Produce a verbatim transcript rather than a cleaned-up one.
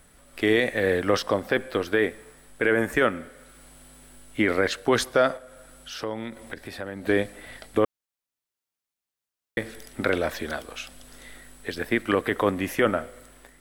que eh, los conceptos de prevención y respuesta son precisamente dos relacionados. Es decir, lo que condiciona